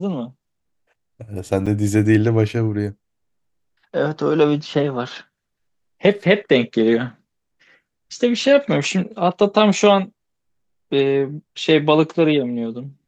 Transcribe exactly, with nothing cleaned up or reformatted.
mı? Ee, Sen de dize değil de başa vuruyor. Evet, öyle bir şey var. Hep hep denk geliyor. İşte bir şey yapmıyorum. Şimdi hatta tam şu an e, şey balıkları yemliyordum.